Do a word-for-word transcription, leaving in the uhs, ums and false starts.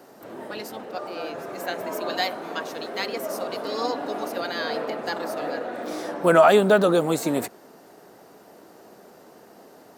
¿Cuáles son eh, esas desigualdades mayoritarias y sobre todo cómo se van a intentar resolver? Bueno, hay un dato que es muy significativo.